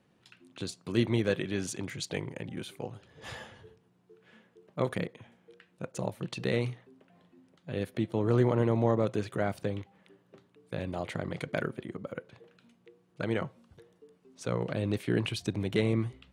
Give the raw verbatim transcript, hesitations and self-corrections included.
Just believe me that it is interesting and useful. Okay, that's all for today. If people really want to know more about this graph thing, then I'll try and make a better video about it. Let me know. So, and if you're interested in the game,